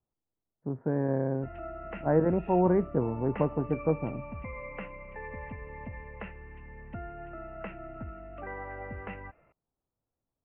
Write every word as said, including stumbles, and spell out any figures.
Entonces, ahí tenéis para aburrirte, pues, voy a jugar cualquier cosa.